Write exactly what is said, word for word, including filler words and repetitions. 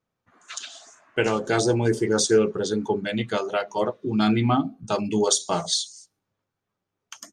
Per al cas de modificació del present conveni caldrà acord unànime d'ambdues parts.